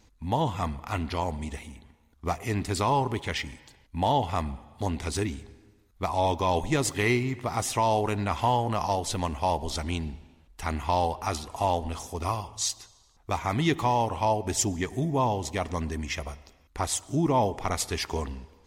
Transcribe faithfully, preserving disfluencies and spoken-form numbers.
ما هم انجام می‌دهیم و انتظار بکشید، ما هم منتظریم. و آگاهی از غیب و اسرار نهان آسمان‌ها و زمین تنها از آن خداست و همه کارها به سوی او بازگردانده می شود. پس او را پرستش کن